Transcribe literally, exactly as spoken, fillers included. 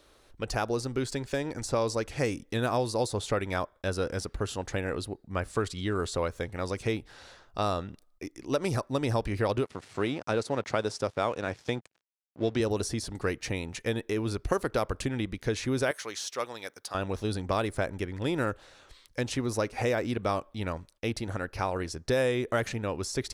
metabolism boosting thing. And so I was like, hey, and I was also starting out as a, as a personal trainer. It was my first year or so, I think. And I was like, hey, um, let me, let me help you here. I'll do it for free. I just want to try this stuff out. And I think we'll be able to see some great change. And it was a perfect opportunity because she was actually struggling at the time with losing body fat and getting leaner. And she was like, hey, I eat about, you know, eighteen hundred calories a day, or actually, no, it was sixteen